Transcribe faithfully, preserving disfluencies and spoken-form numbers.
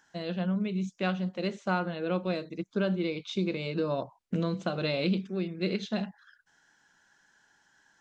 Eh, cioè, non mi dispiace interessarmene, però poi addirittura dire che ci credo, non saprei. Tu invece?